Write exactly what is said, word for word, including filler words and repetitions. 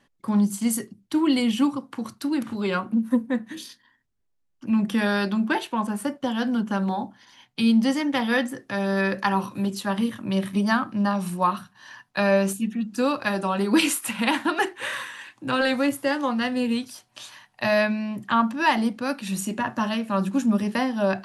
qu'on utilise tous les jours pour tout et pour rien. Donc, euh, donc ouais, je pense à cette période notamment. Et une deuxième période, euh, alors, mais tu vas rire, mais rien à voir. Euh, c'est plutôt euh, dans les westerns, dans les westerns en Amérique. Euh, un peu à l'époque, je sais pas, pareil, enfin du coup je me réfère euh,